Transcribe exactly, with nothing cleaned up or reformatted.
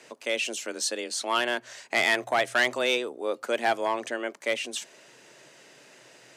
Implications for the city of Salina, and quite frankly, could have long-term implications